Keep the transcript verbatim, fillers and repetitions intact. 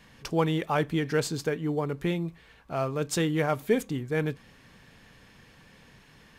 twenty I P addresses that you want to ping. Uh, let's say you have fifty, then it